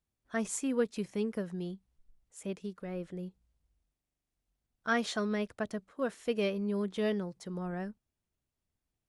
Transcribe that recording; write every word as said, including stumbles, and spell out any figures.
"I see what you think of me," said he gravely. "I shall make but a poor figure in your journal tomorrow."